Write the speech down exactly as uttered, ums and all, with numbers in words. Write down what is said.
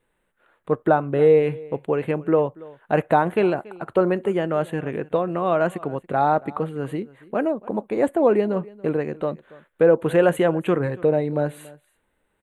por Plan B, o por ejemplo, Arcángel a- actualmente ya no hace reggaetón, ¿no? Ahora hace como trap y cosas así. Bueno, como que ya está volviendo el reggaetón, pero pues él hacía mucho reggaetón ahí más.